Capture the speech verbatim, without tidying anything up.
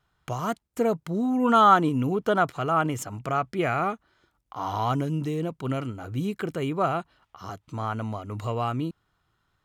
पात्रपूर्णानि नूतनफलानि सम्प्राप्य आनन्देन पुनर्नवीकृत इव आत्मानम् अनुभवामि।